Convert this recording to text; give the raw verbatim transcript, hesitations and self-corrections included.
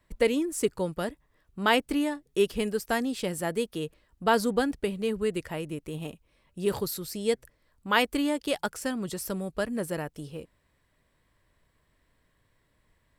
ترین سکوں پر، مائتریہ ایک ہندوستانی شہزادے کے بازوبند پہنے ہوئے دکھائی دیتے ہیں، یہ خصوصیت مائتریہ کے اکثر مجسموں پر نظر آتی ہے۔